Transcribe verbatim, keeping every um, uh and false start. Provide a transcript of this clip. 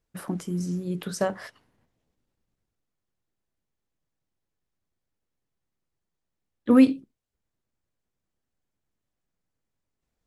fantasy et tout ça. Oui,